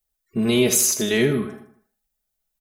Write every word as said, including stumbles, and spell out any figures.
Níos lú.